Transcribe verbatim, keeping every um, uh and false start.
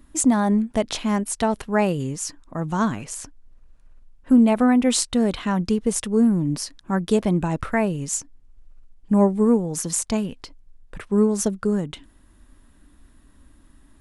is none that chance doth raise, or vice, who never understood how deepest wounds are given by praise, nor rules of state, but rules of good.